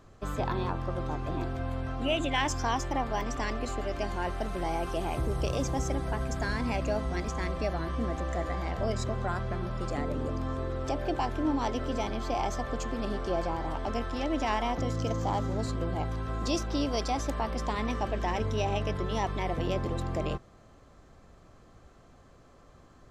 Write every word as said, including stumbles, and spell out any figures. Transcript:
इससे आए आपको बताते हैं। ये इजलास खासकर अफगानिस्तान की सूरत हाल पर बुलाया गया है क्योंकि इस वक्त सिर्फ पाकिस्तान है जो अफगानिस्तान की आवाम की मदद कर रहा है और इसको खुराक फराहम की जा रही है, जबकि बाकी ममालिक की जानिब से ऐसा कुछ भी नहीं किया जा रहा। अगर किया भी जा रहा है तो इसकी रफ्तार बहुत स्लो है, जिसकी वजह से पाकिस्तान ने खबरदार किया है कि दुनिया अपना रवैया दुरुस्त करे।